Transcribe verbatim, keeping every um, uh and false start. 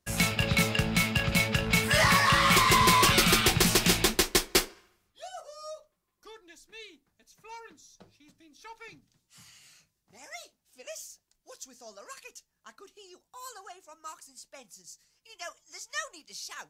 Goodness me, it's Florence. She's been shopping. Mary? Phyllis? What's with all the racket? I could hear you all the way from Marks and Spencer's. You know, there's no need to shout.